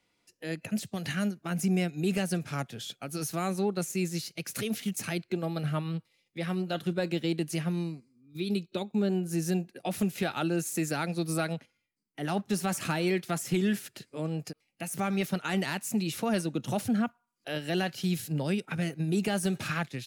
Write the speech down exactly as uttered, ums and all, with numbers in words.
Äh, ganz spontan waren sie mir mega sympathisch. Also es war so, dass sie sich extrem viel Zeit genommen haben. Wir haben darüber geredet, sie haben wenig Dogmen, sie sind offen für alles. Sie sagen sozusagen, erlaubt es, was heilt, was hilft. Und das war mir von allen Ärzten, die ich vorher so getroffen habe, äh, relativ neu, aber mega sympathisch.